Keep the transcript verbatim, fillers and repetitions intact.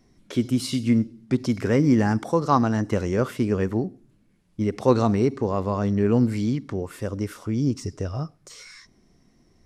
qui est issu d'une petite graine. Il a un programme à l'intérieur, figurez-vous. Il est programmé pour avoir une longue vie, pour faire des fruits, et cetera.